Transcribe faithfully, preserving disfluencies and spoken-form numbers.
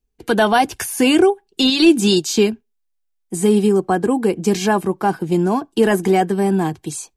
подавать к сыру или дичи», заявила подруга, держа в руках вино и разглядывая надпись.